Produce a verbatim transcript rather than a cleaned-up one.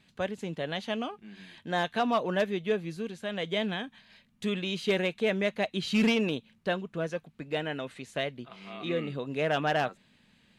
Paris International. Mm. Na kama unavyojua vizuri sana, jana tulisherekea miaka ishirini tangu tuanze kupigana na ufisadi. Hiyo ni hongera mara